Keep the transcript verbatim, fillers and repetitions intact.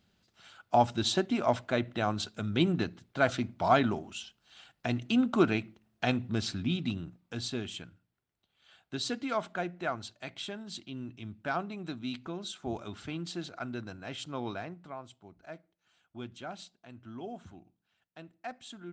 of the City of Cape Town's amended traffic bylaws, an incorrect and misleading assertion. The City of Cape Town's actions in impounding the vehicles for offences under the National Land Transport Act were just and lawful and absolutely